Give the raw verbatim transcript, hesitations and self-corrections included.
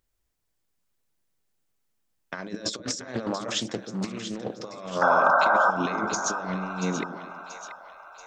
يعني ده سؤال سهل، أنا ما أعرفش أنت بتدّيني نقطة كده والّا إيه، بس يعني ال